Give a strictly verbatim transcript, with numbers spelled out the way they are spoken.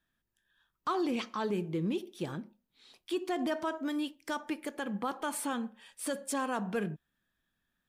Alih-alih demikian, kita dapat menyikapi keterbatasan secara berbeda